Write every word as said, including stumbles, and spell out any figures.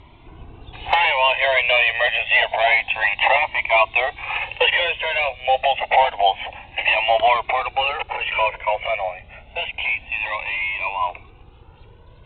Hi, well, hearing no emergency or priority traffic out there, let's go and start out with mobiles or portables. If you have mobile or portable there, please call us call sign only. This is K zero A E L L.